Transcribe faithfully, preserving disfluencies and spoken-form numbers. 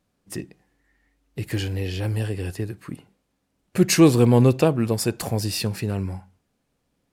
et que je n'ai jamais regretté depuis. Peu de choses vraiment notables dans cette transition finalement.